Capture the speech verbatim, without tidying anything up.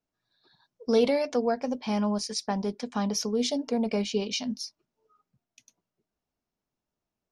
Later, the work of the panel was suspended to find a solution through negotiations.